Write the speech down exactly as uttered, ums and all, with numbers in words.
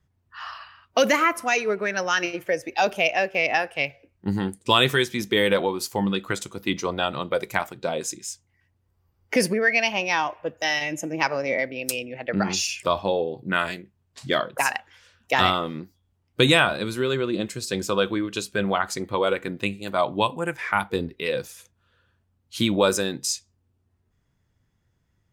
Oh, that's why you were going to Lonnie Frisbee. Okay, okay, okay. Mm-hmm. Lonnie Frisbee is buried at what was formerly Crystal Cathedral, now owned by the Catholic Diocese. Because we were going to hang out, but then something happened with your Airbnb and you had to mm, rush. The whole nine yards. Got it. Got um, it. But yeah, it was really, really interesting. So like we've just been waxing poetic and thinking about what would have happened if he wasn't